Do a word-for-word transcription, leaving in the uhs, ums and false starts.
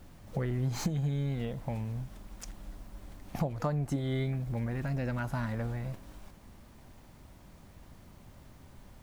โอ้ยพี่ผมผมโทษจริงผมไม่ได้ตั้งใจจะมาสายเลย